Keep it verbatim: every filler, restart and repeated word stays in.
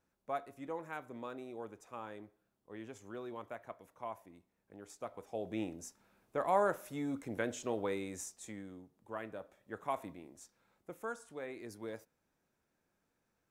But if you don't have the money or the time, or you just really want that cup of coffee and you're stuck with whole beans, there are a few conventional ways to grind up your coffee beans. The first way is with